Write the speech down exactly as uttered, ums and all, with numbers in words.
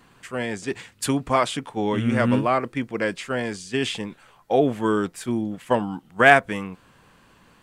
transit. Tupac Shakur, mm-hmm. you have a lot of people that transition over to from rapping